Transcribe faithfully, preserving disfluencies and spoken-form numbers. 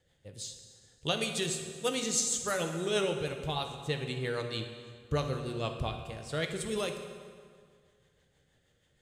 Let me just let me just spread a little bit of positivity here on the Brotherly Love podcast, all right? Because we like